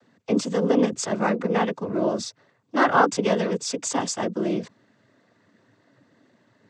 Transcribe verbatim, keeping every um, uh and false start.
into the limits of our grammatical rules. Not altogether with success, I believe.